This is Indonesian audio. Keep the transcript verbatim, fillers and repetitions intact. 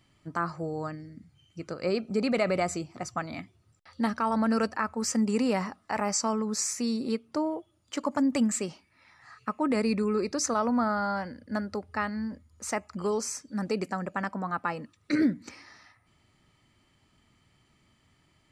tahun gitu. Eh, jadi beda-beda sih responnya. Nah, kalau menurut aku sendiri ya, resolusi itu cukup penting sih. Aku dari dulu itu selalu menentukan set goals, nanti di tahun depan aku mau ngapain.